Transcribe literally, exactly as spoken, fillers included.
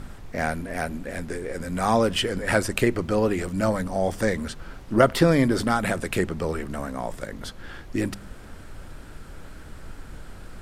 and and and the, and the knowledge, and it has the capability of knowing all things. The reptilian does not have the capability of knowing all things. The